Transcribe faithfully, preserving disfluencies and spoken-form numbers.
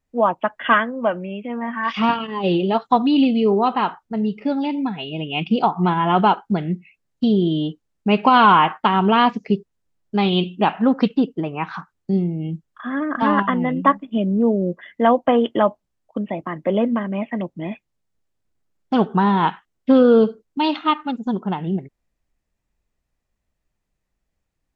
วอร์ดสักครั้งแบบนี้ใช่ไหมคะใช่แล้วเขามีรีวิวว่าแบบมันมีเครื่องเล่นใหม่อะไรเงี้ยที่ออกมาแล้วแบบเหมือนขี่ไม้กวาดตามล่าสควิดในแบบลูกควิดดิชอะไรเงี้ยค่ะอืมอ่าใช่ อ่าอันนั้นตักเห็นอยู่แล้วไปเราคุณสายป่านไปเล่นมาไหมสนุกไหมสนุกมากคือไม่คาดมันจะสนุกขนาดนี้เหมือน